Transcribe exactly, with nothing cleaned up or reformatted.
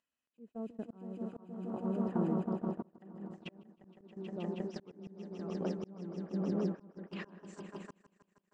She felt her eyes were on him all the time, and his judges were cats.